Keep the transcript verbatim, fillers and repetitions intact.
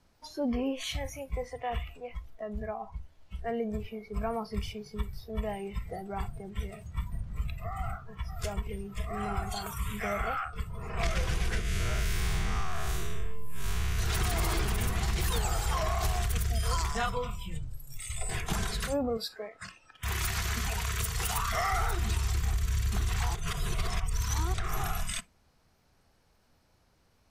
Så det känns inte sådär jättebra. Eller det känns ju bra, men det känns inte sådär jättebra att jag blir att jag blir mördad direkt. Double kill. Scribble script.